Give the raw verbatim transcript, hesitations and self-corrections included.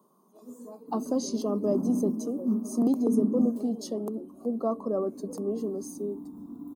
Afashe ijambo yagize ati “Sinigeze mbona ubwicanyi nk'ubwakorewe Abatutsi muri Jenoside.